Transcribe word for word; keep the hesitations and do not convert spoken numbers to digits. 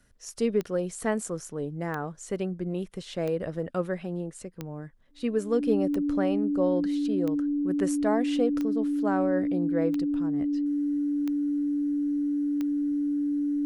Stupidly, senselessly, now, sitting beneath the shade of an overhanging sycamore, she was looking at the plain gold shield with the star-shaped little flower engraved upon it.